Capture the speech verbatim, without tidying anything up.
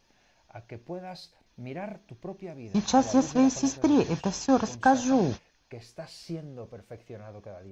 Сейчас я своей сестре это все расскажу.